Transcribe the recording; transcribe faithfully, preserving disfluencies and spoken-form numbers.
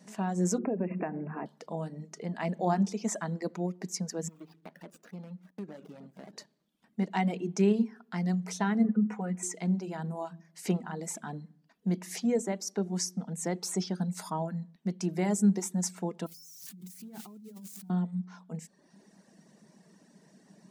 Phase super überstanden hat und in ein ordentliches Angebot bzw. Sichtbarkeitstraining übergehen wird. Mit einer Idee, einem kleinen Impuls Ende Januar fing alles an. Mit vier selbstbewussten und selbstsicheren Frauen, mit diversen Businessfotos, mit vier Audioaufnahmen und